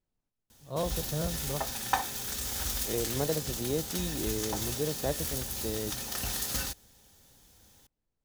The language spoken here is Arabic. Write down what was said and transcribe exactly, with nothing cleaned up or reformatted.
اه كده تمام براحتك. آه، المدرسة دياتي، آه، المديرة بتاعتها كانت آه،